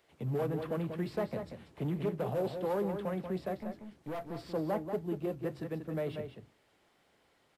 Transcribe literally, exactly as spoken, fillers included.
in more than twenty-three seconds. Can you give the whole story in twenty-three seconds? You have to selectively give bits of information.